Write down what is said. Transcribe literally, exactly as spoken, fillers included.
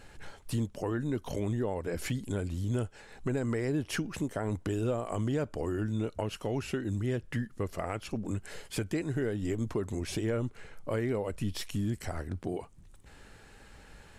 Din brølende kronhjort er fin og ligner, men er malet tusind gange bedre og mere brølende, og skovsøen mere dyb og faretruende, så den hører hjemme på et museum og ikke over dit skide kakkelbord.